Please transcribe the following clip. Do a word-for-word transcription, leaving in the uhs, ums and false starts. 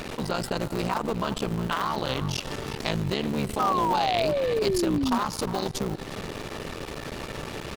us that if we have a bunch of knowledge and then we fall away, it's impossible to